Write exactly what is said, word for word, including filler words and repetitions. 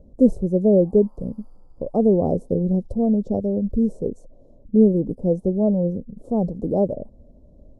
This was a very good thing, for otherwise they would have torn each other in pieces, merely because the one was in front of the other.